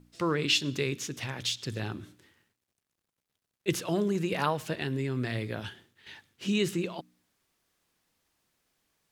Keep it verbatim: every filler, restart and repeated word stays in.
expiration dates attached to them. It's only the Alpha and the Omega. He is the